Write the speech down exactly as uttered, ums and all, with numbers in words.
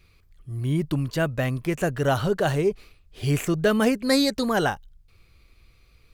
मी तुमच्या बँकेचा ग्राहक आहे हेसुद्धा माहीत नाहीये तुम्हाला.